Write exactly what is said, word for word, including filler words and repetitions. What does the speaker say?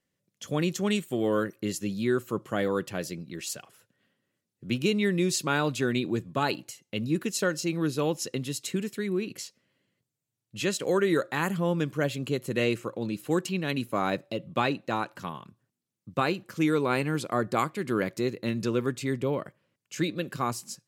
twenty twenty-four is the year for prioritizing yourself. Begin your new smile journey with Byte, and you could start seeing results in just two to three weeks. Just order your at-home impression kit today for only fourteen ninety-five dollars at byte dot com. Byte clear liners are doctor-directed and delivered to your door. Treatment costs